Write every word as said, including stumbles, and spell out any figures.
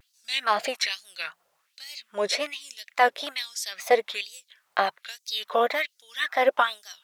मैं माफ़ी चाहूँगा, पर मुझे नहीं लगता कि मैं उस अवसर के लिए आपका केक ऑर्डर पूरा कर पाऊँगा।